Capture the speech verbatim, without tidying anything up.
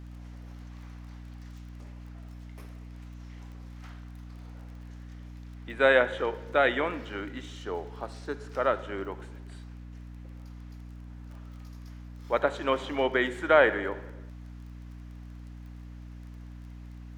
イザヤ書だいよんじゅういっ章はち節からじゅうろく節。私のしもべイスラエルよ、